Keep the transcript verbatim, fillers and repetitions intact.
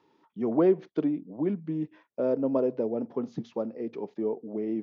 Your wave three will be uh, no matter the one point six one eight of your wave